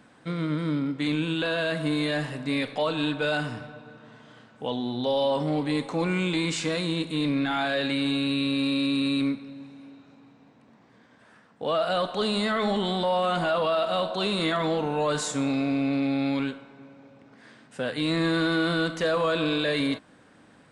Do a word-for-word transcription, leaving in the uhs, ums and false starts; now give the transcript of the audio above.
بالله يهدي قلبه والله بكل شيء عليم وأطيعوا الله وأطيعوا الرسول فإن توليتم